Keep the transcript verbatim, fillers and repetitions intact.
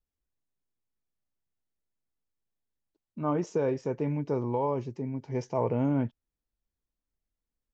Não, isso é, isso é, tem muita loja, tem muito restaurante.